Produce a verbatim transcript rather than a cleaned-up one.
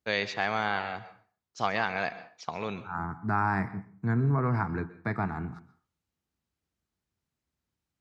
เคยใช้มาสองอย่างนั่นแหละสองรุ่นอ่าได้งั้นวาโลถามลึกไปกว่านั้น